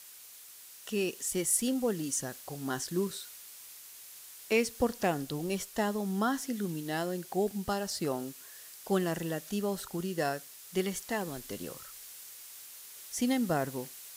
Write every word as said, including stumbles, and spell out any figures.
que se simboliza con más luz. Es por tanto un estado más iluminado en comparación con la relativa oscuridad del estado anterior. Sin embargo,